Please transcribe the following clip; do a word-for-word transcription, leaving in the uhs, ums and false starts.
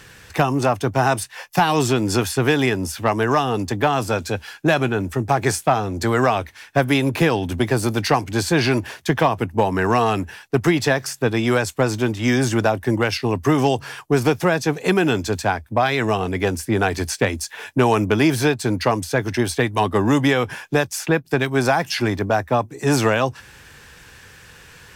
comes after perhaps thousands of civilians from Iran to Gaza to Lebanon, from Pakistan to Iraq have been killed because of the Trump decision to carpet bomb Iran. The pretext that a U S president used without congressional approval was the threat of imminent attack by Iran against the United States. No one believes it, and Trump's Secretary of State Marco Rubio let slip that it was actually to back up Israel.